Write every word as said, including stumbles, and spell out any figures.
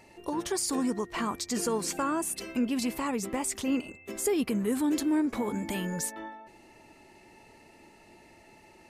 Ultra-soluble pouch dissolves fast and gives you Fairy's best cleaning, so you can move on to more important things.